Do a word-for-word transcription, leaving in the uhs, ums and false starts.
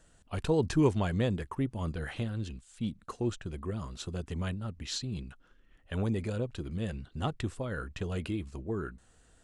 I told two of my men to creep on their hands and feet close to the ground so that they might not be seen, and when they got up to the men, not to fire till I gave the word.